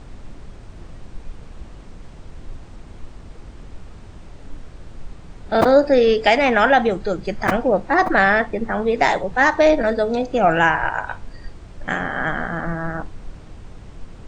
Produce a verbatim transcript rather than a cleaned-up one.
Ừ thì cái này nó là biểu tượng chiến thắng của Pháp mà, chiến thắng vĩ đại của Pháp ấy, nó giống như kiểu là à,